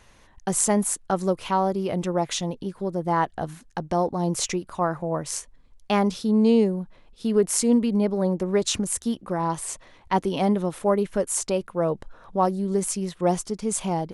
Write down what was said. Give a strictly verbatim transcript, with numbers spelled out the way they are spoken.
a sense of locality and direction equal to that of a Beltline streetcar horse, and he knew he would soon be nibbling the rich mesquite grass at the end of a forty-foot stake rope while Ulysses rested his head